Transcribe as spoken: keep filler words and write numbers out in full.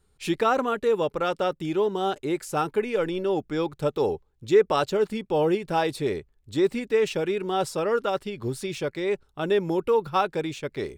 શિકાર માટે વપરાતા તીરોમાં એક સાંકડી અણીનો ઉપયોગ થતો જે પાછળથી પહોળી થાય છે જેથી તે શરીરમાં સરળતાથી ઘૂસી શકે અને મોટો ઘા કરી શકે.